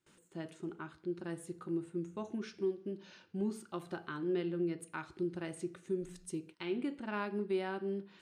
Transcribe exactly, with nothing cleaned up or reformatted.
Zeit von achtunddreißig Komma fünf Wochenstunden muss auf der Anmeldung jetzt achtunddreißig Komma fünfzig eingetragen werden.